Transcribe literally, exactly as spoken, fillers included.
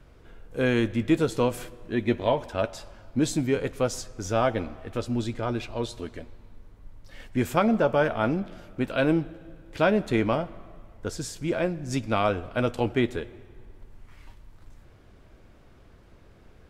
die Dittersdorf gebraucht hat, müssen wir etwas sagen, etwas musikalisch ausdrücken. Wir fangen dabei an mit einem kleinen Thema, das ist wie ein Signal einer Trompete.